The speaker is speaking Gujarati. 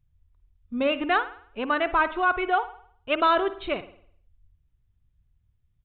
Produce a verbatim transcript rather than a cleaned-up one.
મેઘના, એ મને પાછું આપી દો. એ મારું જ છે.